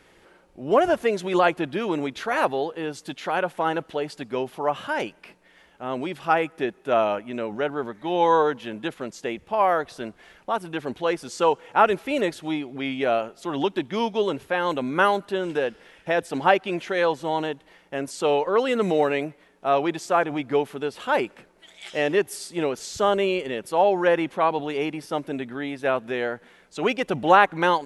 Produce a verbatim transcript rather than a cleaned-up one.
One of the things we like to do when we travel is to try to find a place to go for a hike. Um, we've hiked at, uh, you know, Red River Gorge and different state parks and lots of different places. So out in Phoenix, we, we uh, sort of looked at Google and found a mountain that had some hiking trails on it. And so early in the morning, uh, we decided we'd go for this hike. And it's, you know, it's sunny and it's already probably eighty-something degrees out there. So we get to Black Mountain